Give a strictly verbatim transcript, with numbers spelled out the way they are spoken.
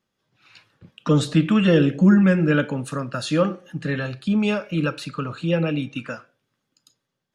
Constituye el culmen de la confrontación entre la alquimia y la psicología analítica.